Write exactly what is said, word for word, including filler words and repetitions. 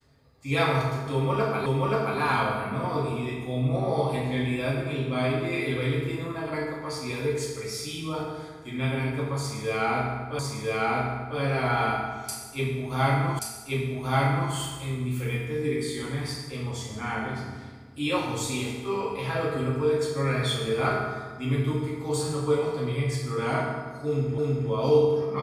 digamos, te tomo la, tomo la palabra, ¿no? Y de cómo en realidad el baile, el baile tiene una gran capacidad expresiva, tiene una gran capacidad, capacidad para empujarnos, empujarnos en diferentes direcciones emocionales. Y ojo, si esto es algo que uno puede explorar en soledad, dime tú qué cosas no podemos también explorar junto, junto a otro, ¿no?